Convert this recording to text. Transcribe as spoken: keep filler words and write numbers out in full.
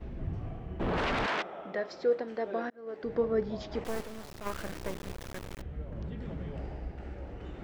Да все там добавила тупо водички, поэтому сахар стоит.